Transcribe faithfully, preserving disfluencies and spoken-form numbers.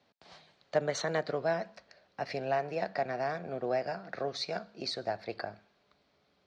També se n'ha trobat a Finlàndia, Canadà, Noruega, Rússia i Sud-àfrica.